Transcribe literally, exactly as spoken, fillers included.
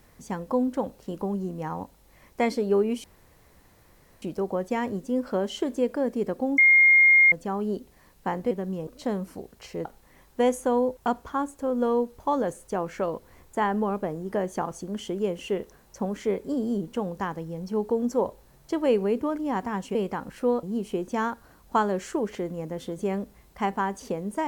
向公众提供疫苗。但是由于许多国家已经和世界各地的公司交易，反对的缅政府持 Vassal Apostolopoulos 教授在墨尔本一个小型实验室从事意义重大的研究工作。这位维多利亚大学对党说医学家花了数十年的时间开发潜在